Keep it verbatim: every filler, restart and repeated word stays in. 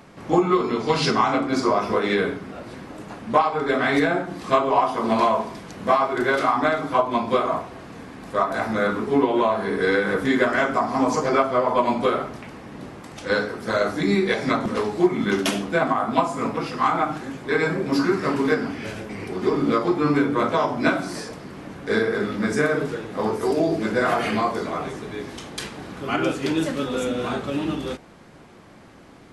كله انه يخش معانا بنسبه عشوائيات. بعض الجمعيات خدوا عشر مناطق، بعض رجال الاعمال خد منطقه. فاحنا بنقول والله في جمعيات بتاع محمد صبحي داخله واخده منطقه. ففي احنا كل المجتمع المصري نخش معانا لان مشكلتنا كلنا، ودول لابد انهم يتمتعوا بنفس الميزان او الحقوق بتاع المناطق العاديه. بالنسبه لقانون